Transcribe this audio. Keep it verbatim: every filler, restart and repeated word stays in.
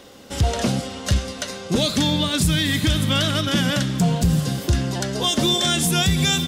وكو ما زي كذبانه وكو ما زي كذبانه